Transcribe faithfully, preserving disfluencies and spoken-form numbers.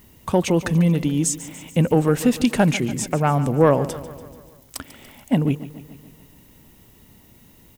cultural communities in over fifty countries around the world. And we